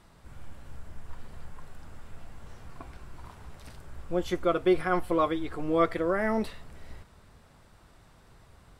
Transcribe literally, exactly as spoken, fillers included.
Once you've got a big handful of it, you can work it around.